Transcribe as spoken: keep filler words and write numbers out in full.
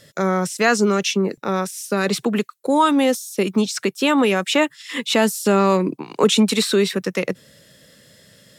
э, связано очень э, с Республикой Коми, с этнической темой. Я вообще сейчас э, очень интересуюсь вот этой